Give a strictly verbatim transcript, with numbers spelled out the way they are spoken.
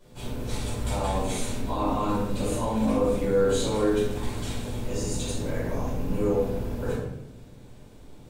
um, on the foam of your sword, because it's just a very well neural